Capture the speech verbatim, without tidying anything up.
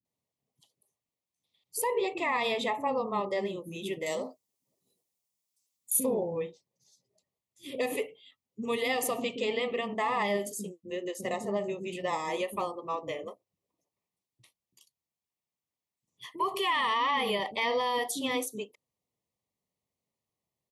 Sabia que a Aya já falou mal dela em um vídeo dela? Foi. Eu fi... Mulher, eu só fiquei lembrando da Aya. Eu disse assim, meu Deus, será que ela viu o vídeo da Aya falando mal dela? Porque a Aya, ela tinha explicado.